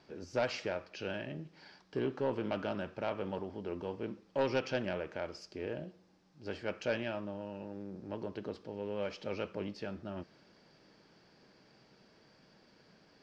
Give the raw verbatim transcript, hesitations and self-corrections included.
zaświadczeń, tylko wymagane prawem o ruchu drogowym orzeczenia lekarskie. Zaświadczenia no, mogą tylko spowodować to, że policjant nam